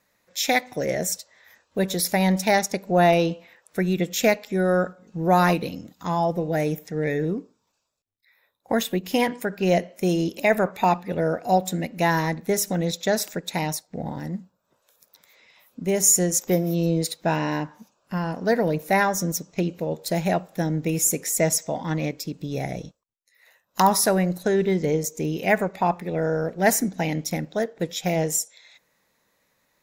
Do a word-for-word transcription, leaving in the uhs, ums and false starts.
checklist, which is a fantastic way for you to check your writing all the way through. Of course, we can't forget the ever-popular Ultimate Guide. This one is just for Task one. This has been used by uh, literally thousands of people to help them be successful on Ed T B A. Also included is the ever-popular lesson plan template, which has